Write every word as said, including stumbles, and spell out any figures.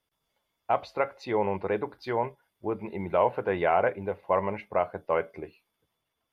Abstraktion und Reduktion wurden im Laufe der Jahre in der Formensprache deutlich.